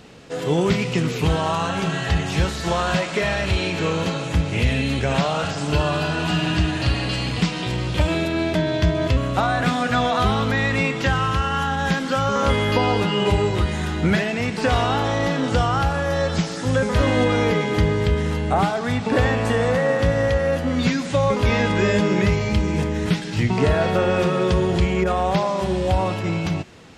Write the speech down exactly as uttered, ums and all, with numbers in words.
So we can fly just like an eagle in God's love. I don't know how many times I've fallen low, many times I've slipped away. I repented and you've forgiven me. Together